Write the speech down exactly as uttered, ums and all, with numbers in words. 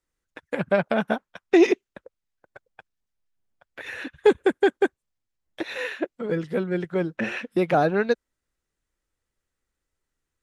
बिल्कुल बिल्कुल। ये कानून